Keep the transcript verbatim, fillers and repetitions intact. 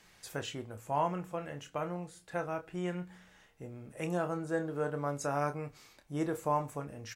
Es gibt verschiedene Formen von Entspannungstherapien. Im engeren Sinne würde man sagen, jede Form von Entspannung